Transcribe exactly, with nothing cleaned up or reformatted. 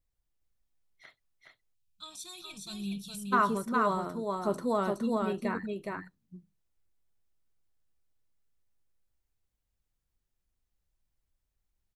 เออใช่เห็นตอนนี้คริสเปล่าเขาทัวร์เขาทัวร์ที่อเมริกาอเมริกา